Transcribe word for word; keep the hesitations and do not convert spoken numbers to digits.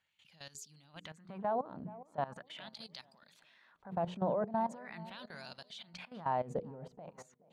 because you know it doesn't take that long, says Shantae Duckworth, professional organizer and founder of Shantaeize Your Space.